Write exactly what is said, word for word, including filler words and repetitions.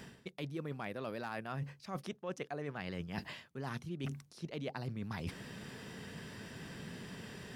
ไอเดียใหม่ๆตลอดเวลาเลยเนาะชอบคิดโปรเจกต์อะไรใหม่ๆอะไรอย่างเงี้ยเวลาที่พี่บิ๊กคิดไอเดียอะไรใหม่ๆ